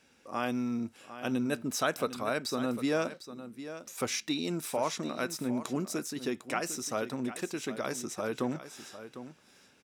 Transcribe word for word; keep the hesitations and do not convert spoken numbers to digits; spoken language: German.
einen, einen netten Zeitvertreib, sondern wir verstehen Forschung als eine grundsätzliche Geisteshaltung, eine kritische Geisteshaltung,